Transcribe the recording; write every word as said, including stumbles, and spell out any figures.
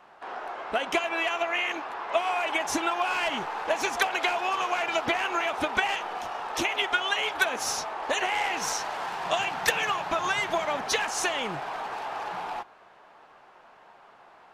They go to the other end. Oh, he gets in the way. This is going to go all the way to the boundary off the bat. Can you believe this? It has. I do not believe what I've just seen.